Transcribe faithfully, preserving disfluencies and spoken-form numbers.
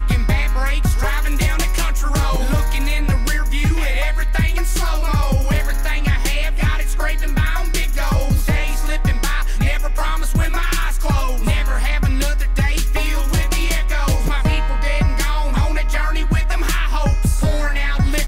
fucking bad brakes, driving down the country road, looking in the rear view at everything in slow-mo. Everything I have, got it scraping by on big goals. Days slipping by, never promised when my eyes closed. Never have another day filled with the echoes. My people dead and gone on a journey with them high hopes, pouring out liquor